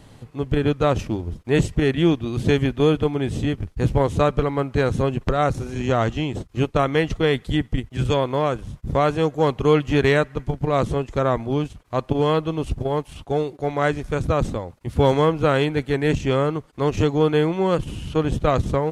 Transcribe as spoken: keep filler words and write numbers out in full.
no período das chuvas. Neste período, os servidores do município responsáveis pela manutenção de praças e jardins, juntamente com a equipe de zoonoses, fazem o controle direto da população de caramujos, atuando nos pontos com, com mais infestação. Informamos ainda que neste ano não chegou nenhuma solicitação